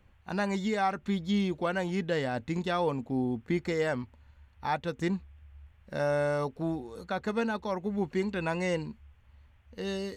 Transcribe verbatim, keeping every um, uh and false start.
anang yi R P G ku anang yi da ya ting jaon ku P K M atatin uh, ku ka kebena kor ku bu ping tenangen eh